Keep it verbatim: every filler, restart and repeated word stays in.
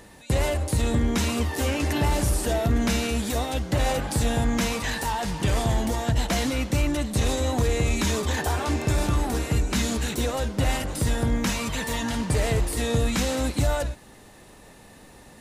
Dead to me, think less of me. You're dead to me. I don't want anything to do with you. I'm through with you. You're dead to me, and I'm dead to you. You're